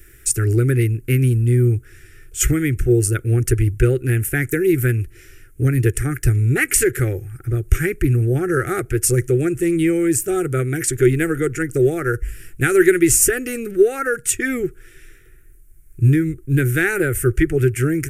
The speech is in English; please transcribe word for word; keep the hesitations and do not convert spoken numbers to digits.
They're limiting any new swimming pools that want to be built. And in fact, they're even wanting to talk to Mexico about piping water up. It's like the one thing you always thought about Mexico. You never go drink the water. Now they're going to be sending water to New Nevada for people to drink